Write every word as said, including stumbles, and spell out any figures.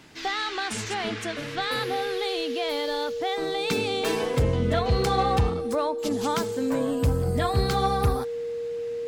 Found my strength to finally get up and leave. No more broken heart for me.